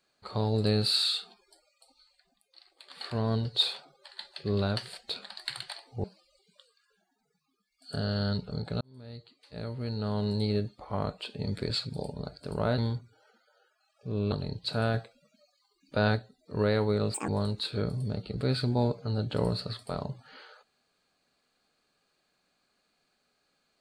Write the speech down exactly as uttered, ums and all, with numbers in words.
call this front left, and I'm gonna make every non-needed part invisible, like the right line intact, back rear wheels we want to make invisible, and the doors as well.